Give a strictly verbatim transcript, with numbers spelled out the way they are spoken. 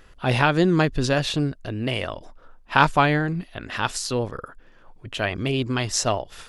I have in my possession a nail, half iron and half silver, which I made myself.